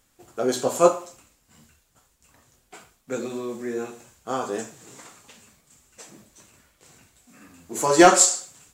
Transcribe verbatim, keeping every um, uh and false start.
L'hagués pas fet? Vedo l'oblidat. Ah, sí. Ho fas jetzt?